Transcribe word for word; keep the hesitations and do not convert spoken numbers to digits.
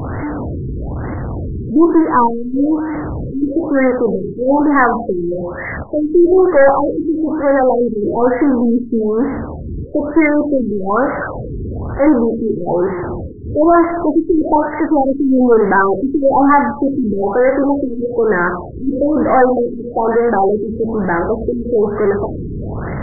Due to our insecurity, we won't have to. Consider ko ang isip-realizing L C D Cs, security boards, and B P Os. Kaya, kasi sinipag sa clarity union bank, kasi I have Citibank, pero pinasili ko na, paid all my Standard Bank Citibank, kasi pinasili ko na